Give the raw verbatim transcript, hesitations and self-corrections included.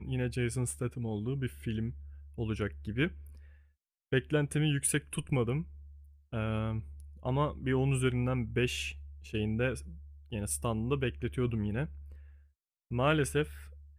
yine Jason Statham olduğu bir film olacak gibi. Beklentimi yüksek tutmadım. Ee, ama bir on üzerinden beş şeyinde, yani standında bekletiyordum yine. Maalesef